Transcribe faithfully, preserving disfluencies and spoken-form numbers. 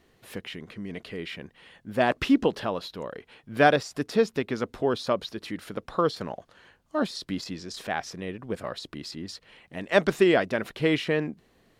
fiction communication, that people tell a story, that a statistic is a poor substitute for the personal. Our species is fascinated with our species, and empathy, identification,